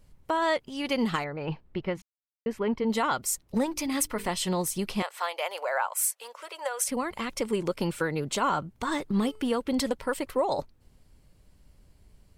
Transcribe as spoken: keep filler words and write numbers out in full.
But you didn't hire me because it's LinkedIn Jobs. LinkedIn has professionals you can't find anywhere else, including those who aren't actively looking for a new job, but might be open to the perfect role.